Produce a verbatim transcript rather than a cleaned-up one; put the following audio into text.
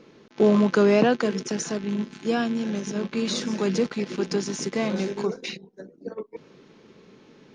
uwo mugabo yaragarutse asaba ya nyemezabwishyu ngo ajye kuyifotoza asigarane kopi